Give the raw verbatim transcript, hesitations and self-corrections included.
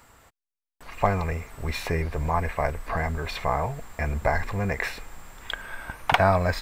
Finally, we save the modified parameters file and back to Linux. Now let's